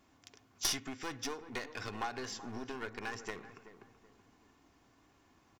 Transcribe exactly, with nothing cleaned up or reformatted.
She preferred jokes that her mothers wouldn't recognise them.